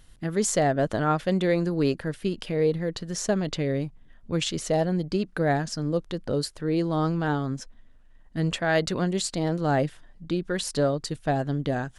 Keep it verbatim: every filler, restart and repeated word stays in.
Every Sabbath, and often during the week, her feet carried her to the cemetery, where she sat in the deep grass and looked at those three long mounds, and tried to understand life, deeper still to fathom death.